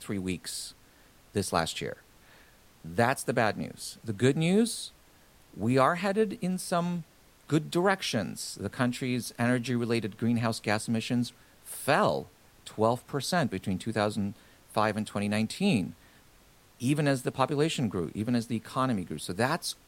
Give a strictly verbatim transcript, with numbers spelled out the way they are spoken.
three weeks this last year. That's the bad news. The good news, we are headed in some good directions. The country's energy-related greenhouse gas emissions fell twelve percent between two thousand five and twenty nineteen, even as the population grew, even as the economy grew. So that's